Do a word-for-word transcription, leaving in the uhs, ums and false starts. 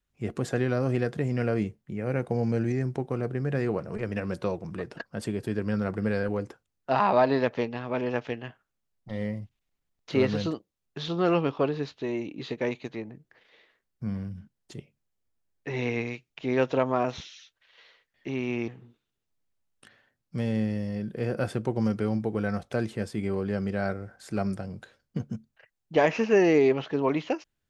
Y después salió la dos y la tres y no la vi. Y ahora como me olvidé un poco la primera, digo, bueno, voy a mirarme todo completo. Así que estoy terminando la primera de vuelta. Ah, vale la pena, vale la pena. Eh, Sí, ese es, totalmente. un- ese es uno de los mejores este, isekais que tienen. Mm, sí. Eh, ¿qué otra más? Eh, Me, eh, hace poco me pegó un poco la nostalgia, así que volví a mirar Slam Dunk. ya, ese es de basquetbolistas.